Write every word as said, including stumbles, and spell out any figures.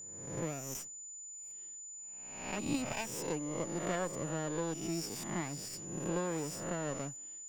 Sing in the God of our Lord Jesus Christ, glorious Father,